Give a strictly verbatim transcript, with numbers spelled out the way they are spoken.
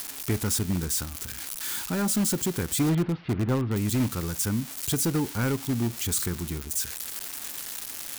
sedmdesát pět. A já jsem se při té příležitosti vydal za Jiřím Kadlecem, předsedou Aeroklubu České Budějovice.